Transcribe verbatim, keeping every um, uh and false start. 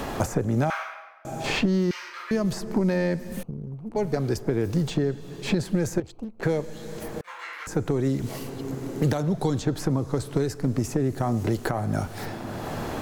seminar și îmi spune, vorbeam despre religie și îmi spune să știi că căsătorii, dar nu concep să mă căsătoresc în biserica anglicană.